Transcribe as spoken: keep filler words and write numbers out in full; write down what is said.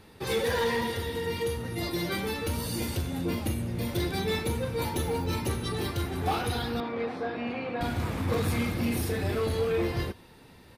Parlano questa linea, così disse l'eroe.